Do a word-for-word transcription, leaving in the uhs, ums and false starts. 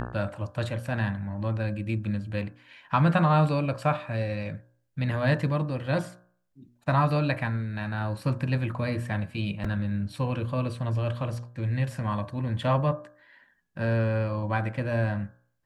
ده تلتاشر سنة، يعني الموضوع ده جديد بالنسبة لي. عامة أنا عاوز أقول لك صح، آه، من هواياتي برضو الرسم. بس أنا عاوز أقول لك عن أنا وصلت ليفل كويس يعني فيه. أنا من صغري خالص وأنا صغير خالص كنت بنرسم على طول ونشخبط. أه وبعد كده